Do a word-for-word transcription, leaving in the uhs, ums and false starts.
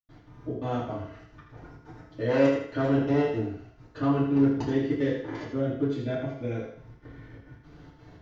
Wow. Eric coming in, coming in with the big hit. I'll go ahead and put you down for that.